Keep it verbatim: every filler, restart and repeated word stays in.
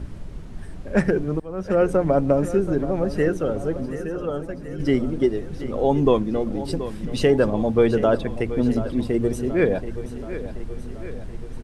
Evet, bunu bana sorarsan ben dansöz derim ama şeye sorarsak, şeye sorarsak D J gibi gelir. Şimdi on doğum günü olduğu için bir şey demem ama böyle daha çok tekno müzik gibi şeyleri seviyor ya.